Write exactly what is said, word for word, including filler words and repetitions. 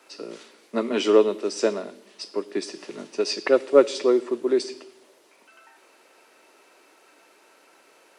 на международната сцена спортистите на ЦСКА, в това число и футболистите.